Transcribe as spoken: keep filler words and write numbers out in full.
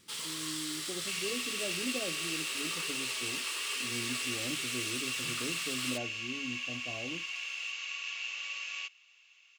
E então vocês viram que ele vai vir no Brasil ano que vem pra fazer show. No início do ano, fevereiro, vai fazer dois shows no Brasil, em São Paulo.